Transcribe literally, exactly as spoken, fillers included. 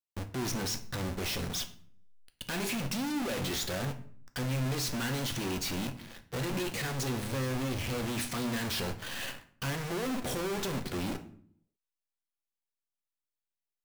business ambitions. And if you do register and you mismanage V A T, then it becomes a very heavy financial and, more importantly,